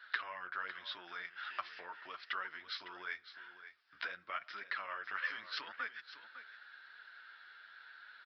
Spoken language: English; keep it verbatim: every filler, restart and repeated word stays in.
car driving slowly, a forklift driving slowly, then back to the car driving slowly.